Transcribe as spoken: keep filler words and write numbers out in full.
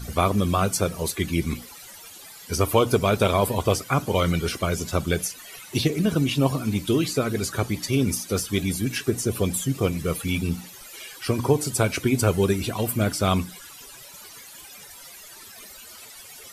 warme Mahlzeit ausgegeben. Es erfolgte bald darauf auch das Abräumen des Speisetabletts. Ich erinnere mich noch an die Durchsage des Kapitäns, dass wir die Südspitze von Zypern überfliegen. Schon kurze Zeit später wurde ich aufmerksam